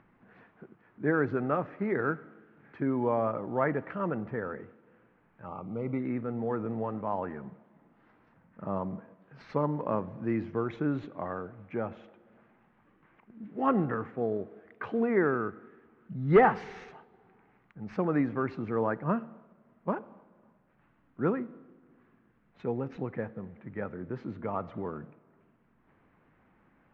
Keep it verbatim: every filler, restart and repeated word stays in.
There is enough here to uh, write a commentary, uh, maybe even more than one volume. Um, some of these verses are just wonderful, clear, yes. And some of these verses are like, huh? What? Really? So let's look at them together. This is God's Word.